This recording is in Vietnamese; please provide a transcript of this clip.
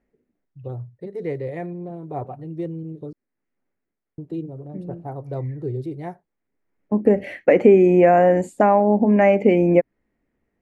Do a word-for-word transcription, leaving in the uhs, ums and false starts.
Vâng, thế thì để để em ờ, bảo bạn nhân viên có thông tin và bọn em soạn Ừ. thảo hợp đồng em gửi cho chị nhé. Ok, vậy thì ờ, sau hôm nay thì nhờ